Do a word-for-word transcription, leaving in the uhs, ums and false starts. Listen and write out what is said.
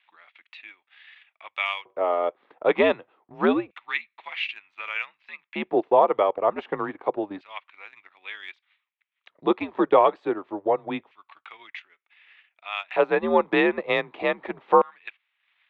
graphic too, about, uh, again, really great questions that I don't think people thought about, but I'm just going to read a couple of these off because I think they're hilarious. Looking for dog sitter for one week for Krakoa trip. Uh, has anyone been and can confirm if